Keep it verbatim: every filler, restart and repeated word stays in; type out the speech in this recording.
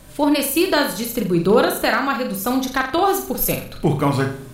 fornecida às distribuidoras terá uma redução de quatorze por cento. Por causa